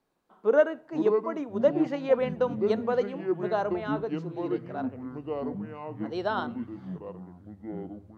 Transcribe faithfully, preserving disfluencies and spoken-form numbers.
பிறருக்கு எப்படி உதவி செய்ய வேண்டும் என்பதையும் மிக அருமையாக சொல்லியிருக்கிறார்கள். அதைதான்